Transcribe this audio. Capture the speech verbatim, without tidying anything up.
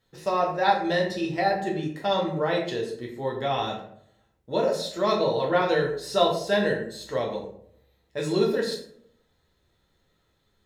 thought that meant he had to become righteous before God. What a struggle, a rather self-centered struggle. As Luther